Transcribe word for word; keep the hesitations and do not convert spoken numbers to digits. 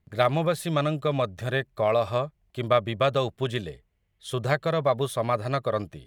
ଗ୍ରାମବାସୀମାନଙ୍କ ମଧ୍ୟରେ କଳହ କିମ୍ବା ବିବାଦ ଉପୁଜିଲେ, ସୁଧାକର ବାବୁ ସମାଧାନ କରନ୍ତି ।